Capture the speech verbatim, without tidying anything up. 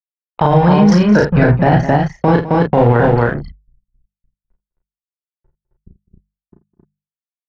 Always put your best, best foot forward.